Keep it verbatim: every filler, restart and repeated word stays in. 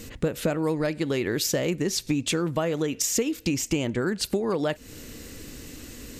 But federal regulators say this feature violates safety standards for electric